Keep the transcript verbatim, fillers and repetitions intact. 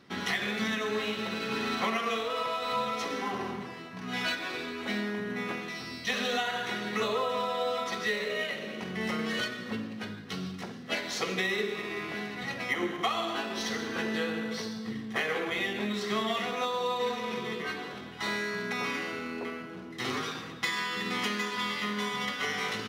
And then we gonna blow tomorrow, just like we blow today. Someday your boat certainly does, and a wind's gonna blow you.